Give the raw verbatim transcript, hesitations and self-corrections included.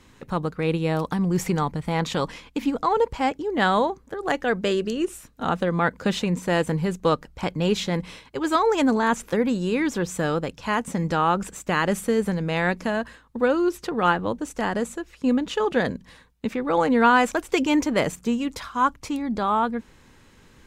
Public Radio. I'm Lucy Nalpathanchel. If you own a pet, you know they're like our babies. Author Mark Cushing says in his book, Pet Nation, it was only in the last thirty years or so that cats and dogs' statuses in America rose to rival the status of human children. If you're rolling your eyes, let's dig into this. Do you talk to your dog or